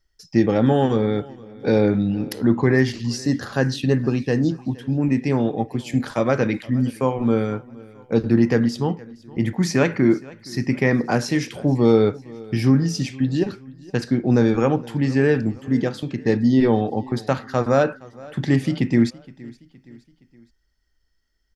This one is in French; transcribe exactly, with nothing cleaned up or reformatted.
C'était vraiment euh, euh, le collège-lycée traditionnel britannique où tout le monde était en, en costume cravate avec l'uniforme euh, euh, de l'établissement. Et du coup, c'est vrai que c'était quand même assez, je trouve, euh, joli, si je puis dire, parce qu'on avait vraiment tous les élèves, donc tous les garçons qui étaient habillés en, en costard cravate, toutes les filles qui étaient aussi.